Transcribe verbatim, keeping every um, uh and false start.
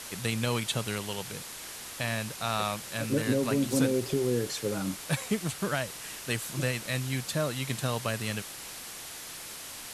they know each other a little bit, and um, and no, they're no like you said, two lyrics for them, right? They they and you tell you can tell by the end of